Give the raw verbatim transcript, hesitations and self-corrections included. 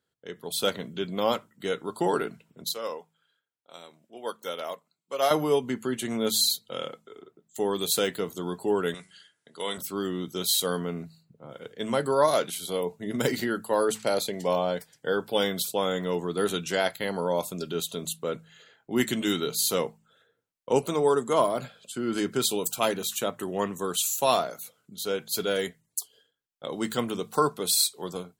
April second did not get recorded. And so um, we'll work that out. But I will be preaching this uh, for the sake of the recording, going through this sermon uh, in my garage. So you may hear cars passing by, airplanes flying over. There's a jackhammer off in the distance, but we can do this. So open the Word of God to the Epistle of Titus, chapter one, verse five. It said today, uh, we come to the purpose or the